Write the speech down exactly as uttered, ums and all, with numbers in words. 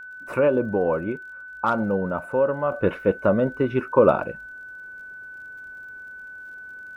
Trelleborg hanno una forma perfettamente circolare.